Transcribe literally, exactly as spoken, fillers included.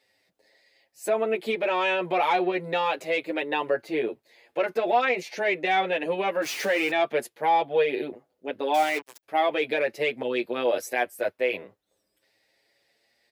Someone to keep an eye on, but I would not take him at number two. But if the Lions trade down, then whoever's trading up, it's probably, with the Lions, probably going to take Malik Willis. That's the thing.